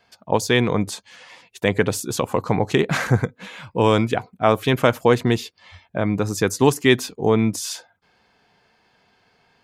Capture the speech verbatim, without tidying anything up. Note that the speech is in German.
aussehen und ich denke, das ist auch vollkommen okay. Und ja, auf jeden Fall freue ich mich, ähm, dass es jetzt losgeht und